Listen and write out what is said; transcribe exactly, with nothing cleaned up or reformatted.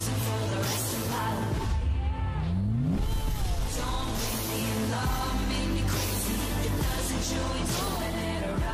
for the rest of my life. Don't make me in love, make me crazy. It doesn't show it all.